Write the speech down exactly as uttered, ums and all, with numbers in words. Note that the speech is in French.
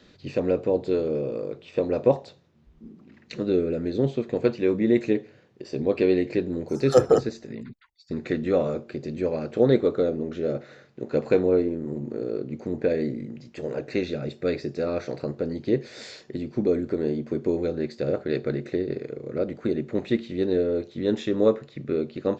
qui ferme la porte, euh, qui ferme la porte de la maison, sauf qu'en fait il a oublié les clés. Et c'est moi qui avais les clés de mon côté, sauf que tu sais, c'était une, c'était une clé dure à- qui était dure à tourner quoi quand même. Donc j'ai donc après moi il- mon- euh, du coup mon père il me dit tourne la clé, j'y arrive pas, et cetera. Je suis en train de paniquer. Et du coup bah lui comme il pouvait pas ouvrir de l'extérieur, qu'il avait pas les clés, et, euh, voilà, du coup il y a les pompiers qui viennent euh, qui viennent chez moi, qui, euh, qui grimpent